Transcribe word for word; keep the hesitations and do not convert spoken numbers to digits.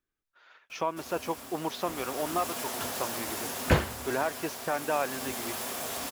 Şu an mesela çok umursamıyorum. Onlar da çok umursamıyor gibi. Böyle herkes kendi halinde gibi.